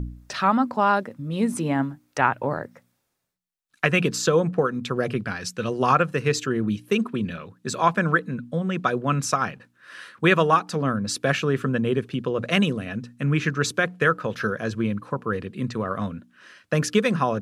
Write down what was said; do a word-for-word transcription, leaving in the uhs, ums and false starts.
Tamaqua Museum dot org. I think it's so important to recognize that a lot of the history we think we know is often written only by one side. We have a lot to learn, especially from the native people of any land, and we should respect their culture as we incorporate it into our own. Thanksgiving holiday